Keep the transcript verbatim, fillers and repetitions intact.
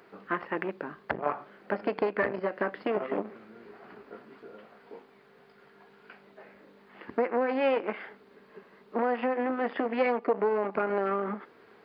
Ah, ça dépend. Ah. Parce que quelqu'un les a capsés aussi. Mais vous voyez, moi je ne me souviens que bon, pendant